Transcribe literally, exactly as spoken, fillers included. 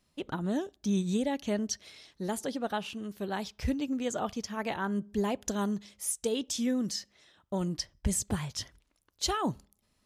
Hebamme, die jeder kennt. Lasst euch überraschen, vielleicht kündigen wir es auch die Tage an. Bleibt dran, stay tuned und bis bald. Ciao!